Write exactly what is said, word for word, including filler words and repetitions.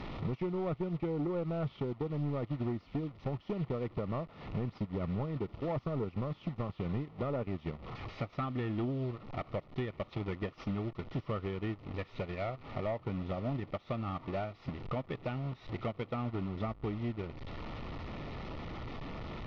M. No affirme que l'O M H de Maniwaki-Gracefield fonctionne correctement, même s'il y a moins de trois cents logements subventionnés dans la région. Ça semblait lourd à porter à partir de Gatineau que tout soit géré de l'extérieur, alors que nous avons des personnes en place, les compétences, les compétences de nos employés de